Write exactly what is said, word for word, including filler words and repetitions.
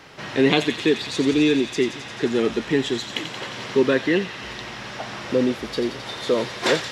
And it has the clips, so we don't need any tape because the, the pins just go back in. No need for tape. So, yeah.